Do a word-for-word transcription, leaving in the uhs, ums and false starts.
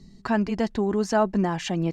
kandidaturu za obnašanje